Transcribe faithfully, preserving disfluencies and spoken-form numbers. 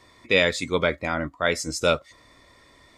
they actually go back down in price and stuff.